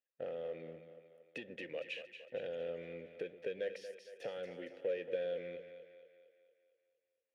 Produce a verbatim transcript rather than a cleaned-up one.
um, didn't do much. Um, the, the next time we played them,